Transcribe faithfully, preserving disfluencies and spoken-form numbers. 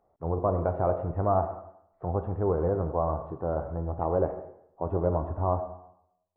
侬勿是帮人家写了请帖吗？送好请帖回来个辰光，记得拿肉带回来，好久勿要忘记脱。